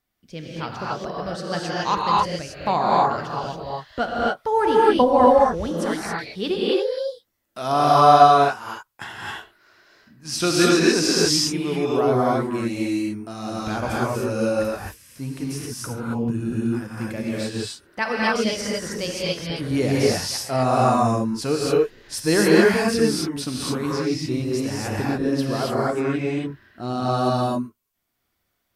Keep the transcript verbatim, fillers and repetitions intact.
team in college football, but the most electric offense by far in college football. But forty-four points? Are you kidding me? Uh, so this is a sneaky little rivalry game. Uh, battle for the, I think it's the Golden Boot. I think I just... That would make sense because the state state. Yes. Um, so, so, so there, there has been some, some crazy things that happen in this rivalry game. Um...